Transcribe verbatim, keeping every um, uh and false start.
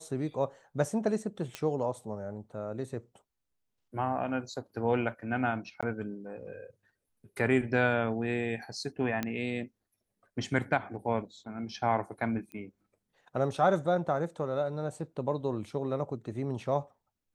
بيك. اه بس انت ليه سبت الشغل اصلا؟ يعني انت ليه سبته؟ ما انا لسه كنت بقول لك ان انا مش حابب ال- الكارير ده، وحسيته يعني ايه، مش مرتاح له خالص، انا مش هعرف اكمل فيه. انا مش عارف بقى انت عرفت ولا لا ان انا سبت برضو الشغل اللي انا كنت فيه من شهر.